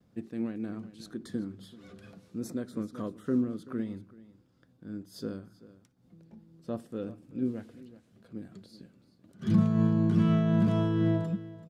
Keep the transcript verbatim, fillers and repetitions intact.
Anything right now, just good tunes. And this next one's called Primrose Green, and it's uh, it's off the new record coming out soon.